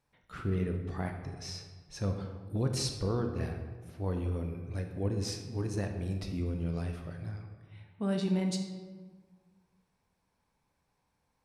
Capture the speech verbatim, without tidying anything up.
creative practice. So what spurred that for you, and like what is what does that mean to you in your life right now? Well, as you mentioned